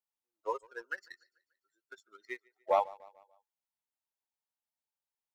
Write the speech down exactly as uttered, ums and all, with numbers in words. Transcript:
dos, tres meses. Entonces, pues uno dice, wow.